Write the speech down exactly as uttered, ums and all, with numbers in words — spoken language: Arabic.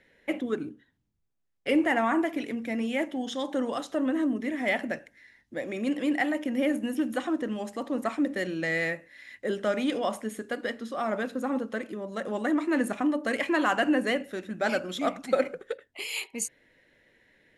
وال... انت لو عندك الامكانيات وشاطر واشطر منها المدير هياخدك. مين مين قال لك ان هي نزلت زحمه المواصلات وزحمه ال- الطريق، واصل الستات بقت تسوق عربيات في زحمه الطريق؟ والله والله ما احنا اللي زحمنا الطريق، احنا اللي عددنا زاد في في البلد مش اكتر.